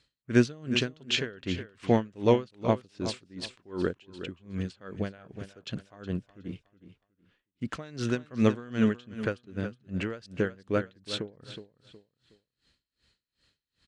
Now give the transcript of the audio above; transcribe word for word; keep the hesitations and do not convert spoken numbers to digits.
With his own gentle charity, he performed the lowest offices for these poor wretches to whom his heart went out with such an ardent pity. He cleansed them from the vermin which infested them, and dressed their neglected sores.